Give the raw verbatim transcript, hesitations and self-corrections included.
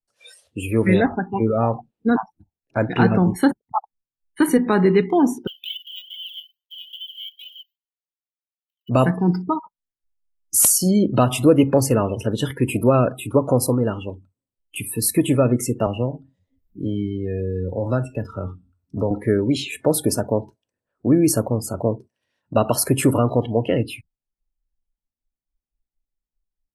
Je vais Mais ouvrir là, ça compte. un E A, Non, un mais attends, pyramide. ça, c'est pas- ça c'est pas des dépenses. Ça Bah, compte pas. si, bah, tu dois dépenser l'argent. Ça veut dire que tu dois, tu dois consommer l'argent. Tu fais ce que tu veux avec cet argent et euh, en vingt-quatre heures. Donc euh, oui, je pense que ça compte. Oui, oui, ça compte, ça compte. Bah parce que tu ouvres un compte bancaire et tu